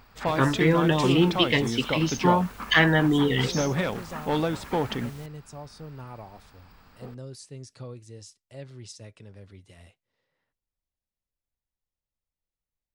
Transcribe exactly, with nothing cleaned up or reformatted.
Campione olimpica in ciclismo, Anna Meares. Snow Hill, although sporting. And then it's also not awful. And those things coexist every second of every day.